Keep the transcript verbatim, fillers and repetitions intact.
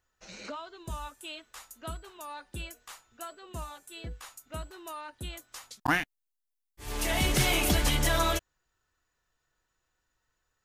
Go to Marcus, go to Marcus, go to Marcus, go to Marcus.